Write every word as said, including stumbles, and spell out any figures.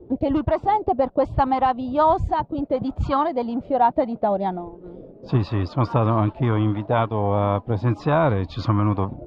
anche lui presente per questa meravigliosa quinta edizione dell'Infiorata di Taurianova. Sì, sì, sono stato anch'io invitato a presenziare, ci sono venuto